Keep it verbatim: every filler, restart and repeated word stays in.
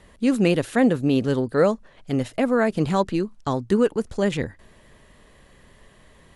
You've made a friend of me, little girl, and if ever I can help you, I'll do it with pleasure.